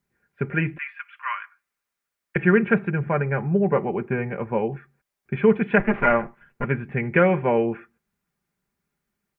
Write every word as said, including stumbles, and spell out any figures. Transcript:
so please do subscribe. If you're interested in finding out more about what we're doing at Evolve, be sure to check us out by visiting go evolve